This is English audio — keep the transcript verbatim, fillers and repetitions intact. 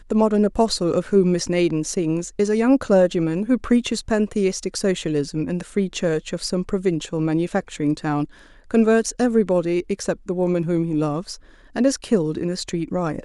The modern apostle of whom Miss Naden sings is a young clergyman who preaches pantheistic socialism in the Free Church of some provincial manufacturing town, converts everybody except the woman whom he loves, and is killed in a street riot.